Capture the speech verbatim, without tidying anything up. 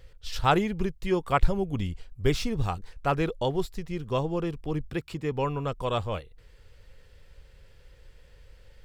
শারীরবৃত্তীয় কাঠামোগুলি বেশিরভাগ তাদের অবস্থিতির গহ্বরের পরিপ্রেক্ষিতে বর্ণনা করা হয়।